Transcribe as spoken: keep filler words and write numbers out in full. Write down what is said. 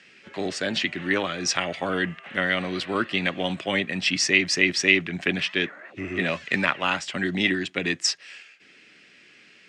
sense. She could realize how hard Mariana was working at one point, and she saved, saved, saved, and finished it, mm-hmm. you know, in that last hundred meters. But it's